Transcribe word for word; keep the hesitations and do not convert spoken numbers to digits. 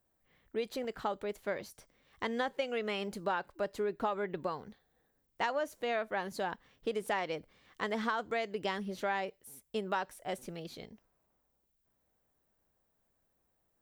reaching the culprit first, and nothing remained to Buck but to recover the bone. That was fair of Francois, he decided, and the half-breed began his rise in Buck's estimation.